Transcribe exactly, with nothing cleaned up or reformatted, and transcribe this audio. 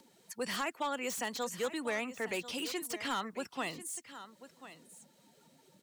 With high-quality essentials you'll be wearing for vacations to come with Quince.